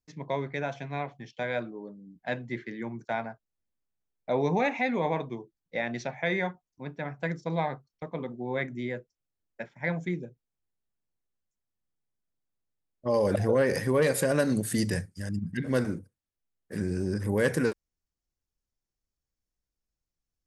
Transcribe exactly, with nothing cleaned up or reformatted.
جسم قوي كده عشان نعرف نشتغل ونأدي في اليوم بتاعنا. أو هواية حلوة برضو يعني صحية، وأنت محتاج تطلع الطاقة اللي جواك ديت في حاجة مفيدة. اه، الهواية هواية فعلا مفيدة، يعني من أجمل الهوايات اللي